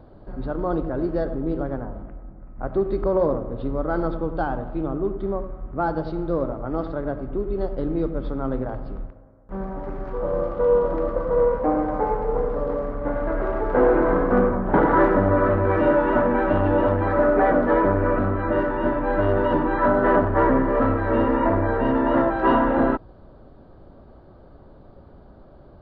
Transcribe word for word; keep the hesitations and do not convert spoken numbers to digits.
Fisarmonica leader Mimì Laganà. A tutti coloro che ci vorranno ascoltare fino all'ultimo vada sin d'ora la nostra gratitudine e il mio personale grazie.